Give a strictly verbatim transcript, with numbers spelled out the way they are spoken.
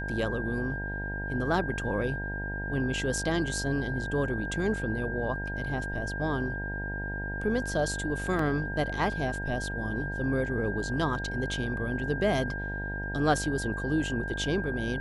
the Yellow Room, in the laboratory, when Monsieur Stangerson and his daughter returned from their walk at half past one, permits us to affirm that at half past one, the murderer was not in the chamber under the bed, unless he was in collusion with the chambermaid